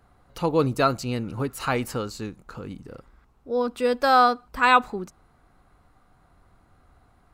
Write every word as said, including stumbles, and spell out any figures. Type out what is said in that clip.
透过你这样的经验，你会猜测是可以的？我觉得他要普